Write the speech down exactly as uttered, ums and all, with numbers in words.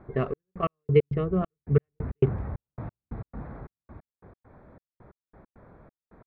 Ya kalau jadi cowok tuh harus berani fit.